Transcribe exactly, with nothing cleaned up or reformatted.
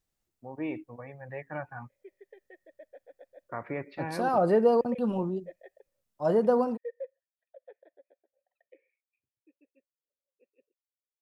Movie तो वही मैं देख रहा था। काफी अच्छा है अच्छा, वो। अजय देवगन की मूवी। अजय देवगन